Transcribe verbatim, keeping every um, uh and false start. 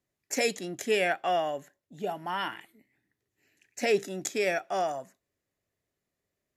taking care of your mind, taking care of